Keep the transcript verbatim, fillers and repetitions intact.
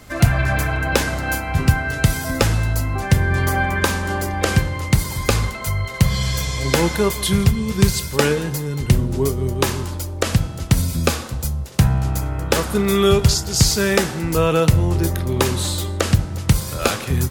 I woke up to this brand new world. Nothing looks the same, but I hold it close. I can't